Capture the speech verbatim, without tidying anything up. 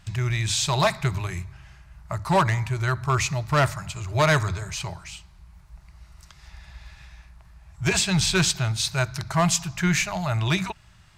duties selectively according to their personal preferences, whatever their source. This insistence that the constitutional and legal